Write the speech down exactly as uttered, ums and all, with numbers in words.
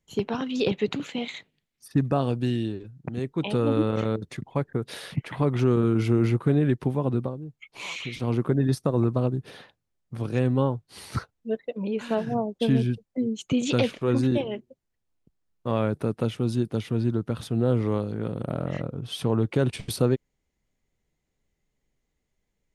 C'est Barbie, elle peut tout faire. C'est Barbie. Mais écoute, Eh oui. euh, tu crois que tu crois que je, je, je connais les pouvoirs de Barbie? Genre, je connais l'histoire de Barbie. Vraiment. Mais ça va, ça va. Tu, Je t'ai dit, as elle peut tout choisi. faire. Ouais, t'as, t'as choisi, t'as choisi le personnage euh, euh, sur lequel tu savais